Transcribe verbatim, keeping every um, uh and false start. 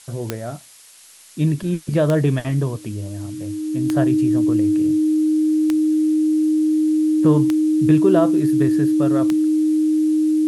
हो गया, इनकी ज़्यादा डिमांड होती है यहाँ पे इन सारी चीज़ों को लेके। तो बिल्कुल आप इस बेसिस पर आप